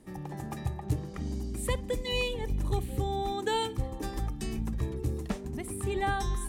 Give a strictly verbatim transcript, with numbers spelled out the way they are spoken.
Cette nuit est profonde, mes silences